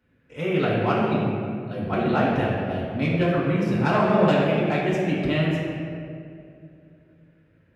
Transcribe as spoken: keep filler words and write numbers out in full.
Hey, like, why don't you like, why you like that? Like, maybe there's a reason. I don't know, like, maybe I guess it depends.